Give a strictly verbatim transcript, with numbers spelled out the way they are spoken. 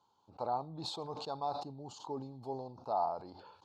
Entrambi sono chiamati muscoli involontari.